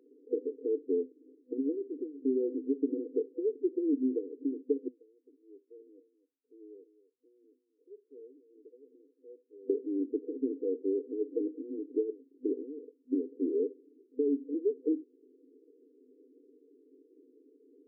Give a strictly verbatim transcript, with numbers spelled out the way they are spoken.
corporate culture. And one of the things we do is with the minister, first before we do that, we step back and do a thing to culture and development of culture, the company culture has been on the thread throughout the career. So we look at